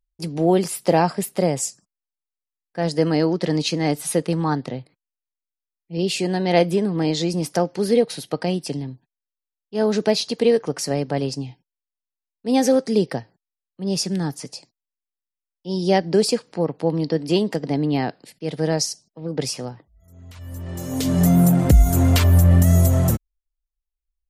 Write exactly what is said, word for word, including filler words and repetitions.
боль, страх и стресс. Каждое мое утро начинается с этой мантры. Вещью номер один в моей жизни стал пузырек с успокоительным. Я уже почти привыкла к своей болезни. Меня зовут Лика. Мне семнадцать. И я до сих пор помню тот день, когда меня в первый раз выбросило.